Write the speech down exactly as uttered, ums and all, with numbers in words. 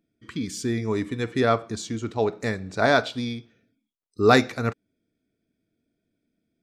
piecing, or even if you have issues with how it ends, I actually like and